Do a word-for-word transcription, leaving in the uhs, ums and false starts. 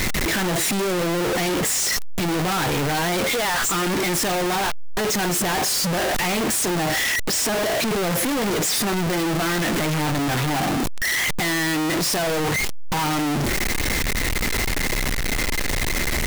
kind of feel a little angst in your body, right? Yes. Um, and so a lot of times that's the angst and the stuff that people are feeling, it's from the environment they have in their home. And so, um,